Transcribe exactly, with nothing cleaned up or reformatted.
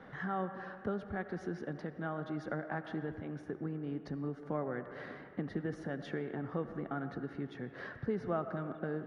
how those practices and technologies are actually the things that we need to move forward into this century and hopefully on into the future. Please welcome uh,